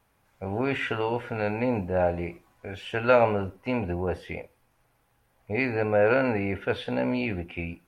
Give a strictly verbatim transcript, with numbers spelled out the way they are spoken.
Bu icelɣufen-nni n Dda Ɛli, cclaɣem d timedwasin, idmaren d yifassen am yibki.